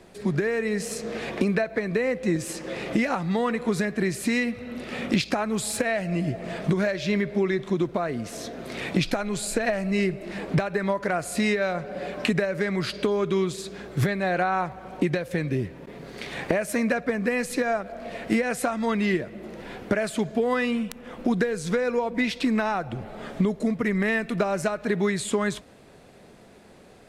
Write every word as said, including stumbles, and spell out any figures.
Poderes independentes e harmônicos entre si está no cerne do regime político do país. Está no cerne da democracia que devemos todos venerar e defender. Essa independência e essa harmonia pressupõem o desvelo obstinado no cumprimento das atribuições